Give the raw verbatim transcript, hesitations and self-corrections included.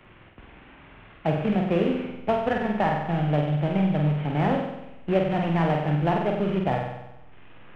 Així mateix, pot presentar-se en l'Ajuntament de Mutxamel i examinar l'exemplar depositat.